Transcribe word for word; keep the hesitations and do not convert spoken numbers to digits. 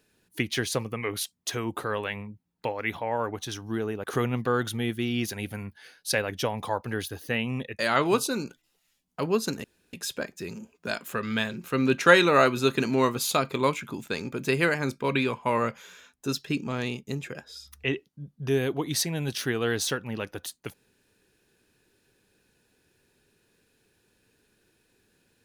features some of the most toe-curling body horror, which is really like Cronenberg's movies, and even say like John Carpenter's The Thing. It, I wasn't, I wasn't expecting that from Men. From the trailer, I was looking at more of a psychological thing, but to hear it has body horror does pique my interest. It the what you've seen in the trailer is certainly like the the